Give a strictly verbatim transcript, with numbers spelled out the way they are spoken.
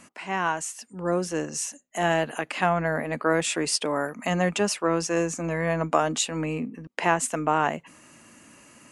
passed roses at a counter in a grocery store, and they're just roses and they're in a bunch, and we passed them by.